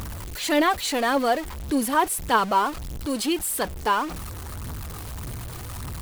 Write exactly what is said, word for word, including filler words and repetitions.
क्षणाक्षणावर तुझाच ताबा, तुझीच सत्ता.